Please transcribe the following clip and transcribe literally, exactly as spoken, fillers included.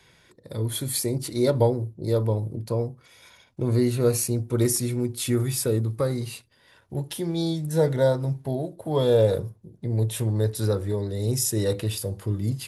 É o suficiente e é bom, e é bom. Então, não vejo assim por esses motivos sair do país. O que me desagrada um pouco é, em muitos momentos, a violência e a questão política.